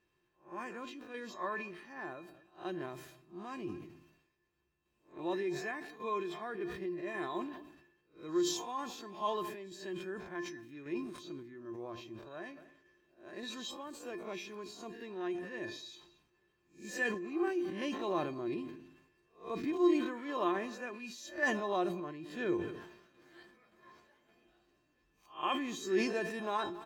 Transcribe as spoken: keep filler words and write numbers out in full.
Why don't you players already have enough money? And while the exact quote is hard to pin down, the response from Hall of Fame center Patrick Ewing, some of you remember watching him play, uh, his response to that question went something like this. He said, we might make a lot of money, but people need to realize that we spend a lot of money too. Obviously, that did not